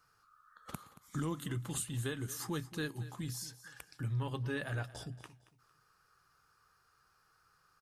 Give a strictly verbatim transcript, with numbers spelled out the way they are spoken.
L'eau qui le poursuivait le fouettait aux cuisses, le mordait à la croupe.